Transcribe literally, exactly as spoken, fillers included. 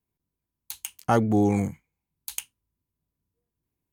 agbòòrùn